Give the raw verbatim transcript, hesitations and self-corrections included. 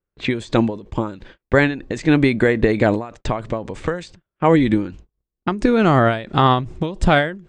you have stumbled upon. Brandon, it's going to be a great day. Got a lot to talk about. But first, how are you doing? I'm doing all right. Um, a little tired.